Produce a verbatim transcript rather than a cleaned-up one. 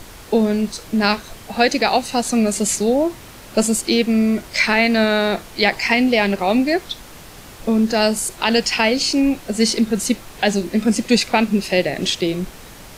Und nach heutiger Auffassung ist es so, dass es eben keine, ja, keinen leeren Raum gibt und dass alle Teilchen sich im Prinzip, also im Prinzip durch Quantenfelder entstehen.